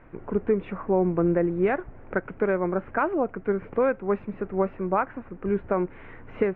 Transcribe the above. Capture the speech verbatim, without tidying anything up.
крутым чехлом Бандольер, про который я вам рассказывала, который стоит восемьдесят восемь баксов, и плюс там все